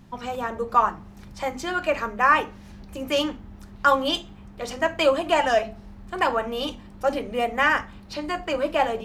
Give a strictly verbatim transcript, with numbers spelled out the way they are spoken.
ลองพยายามดูก่อนฉันเชื่อว่าแกทำได้จริงๆเอางี้เดี๋ยวฉันจะติวให้แกเลยตั้งแต่วันนี้จนถึงเดือนหน้าฉันจะติวให้แกเลย